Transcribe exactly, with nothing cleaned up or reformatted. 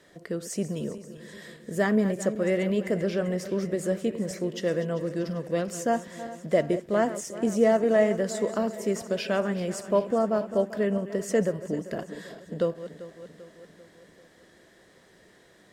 u Sidniju. Zamjenica povjerenika državne službe za hitne slučajeve Novog Južnog Velsa, Debbie Platts, izjavila je da su akcije spašavanja iz poplava pokrenute sedam puta, dok